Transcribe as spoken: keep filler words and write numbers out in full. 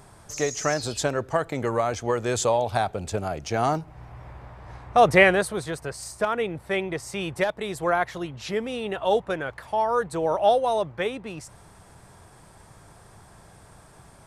Gate Transit Center parking garage where this all happened tonight. John? Oh, Dan, this was just a stunning thing to see. Deputies were actually jimmying open a car door, all while a baby